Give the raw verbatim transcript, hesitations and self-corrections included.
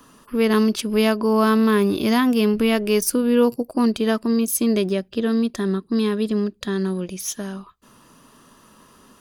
kubeera mu kibuyaga ow'amaanyi era ng'embuyaga esuubirwa okukuntira ku misinde gya kilomita makumi abiri mu ttaano buli ssaawa.